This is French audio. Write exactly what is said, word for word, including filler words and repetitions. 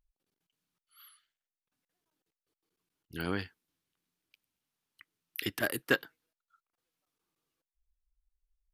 Ah ouais. Et t'as, et t'as-